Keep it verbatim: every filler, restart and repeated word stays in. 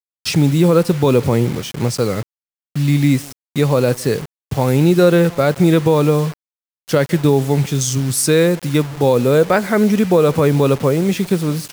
میدی یه حالت بالا پایین باشه. مثلا لیلیث یه حالت پایینی داره بعد میره بالا، ترک دوم که زوسه دیگه بالاه بعد همینجوری بالا پایین بالا پایین میشه که